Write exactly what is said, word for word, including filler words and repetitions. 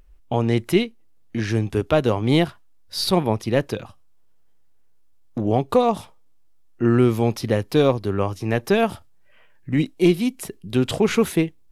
En été, je ne peux pas dormir sans ventilateur. Ou encore, le ventilateur de l'ordinateur lui évite de trop chauffer.